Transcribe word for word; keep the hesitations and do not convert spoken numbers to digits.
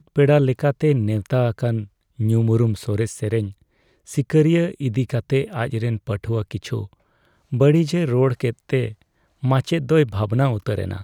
ᱯᱮᱲᱟ ᱞᱮᱠᱟᱛᱮ ᱱᱮᱣᱛᱟ ᱟᱠᱟᱱ ᱧᱩᱢᱩᱨᱩᱢ ᱥᱚᱨᱮᱥ ᱥᱮᱹᱨᱮᱹᱧ ᱥᱤᱠᱟᱹᱨᱤᱭᱟᱹ ᱤᱫᱤ ᱠᱟᱛᱮ ᱟᱡᱨᱮᱱ ᱯᱟᱹᱴᱷᱩᱣᱟᱹ ᱠᱤᱪᱷᱩ ᱵᱟᱹᱲᱤᱡᱼᱮ ᱨᱚᱲ ᱠᱮᱫᱛᱮ ᱢᱟᱪᱮᱫ ᱫᱚᱭ ᱵᱷᱟᱵᱽᱱᱟ ᱩᱛᱟᱹᱨ ᱮᱱᱟ ᱾